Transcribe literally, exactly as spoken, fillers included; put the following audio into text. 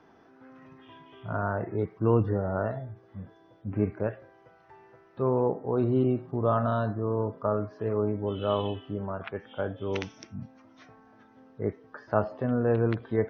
एक क्लोज है गिरकर। तो वही पुराना जो कल से वही बोल रहा हूँ कि मार्केट का जो एक सस्टेन लेवल क्रिएट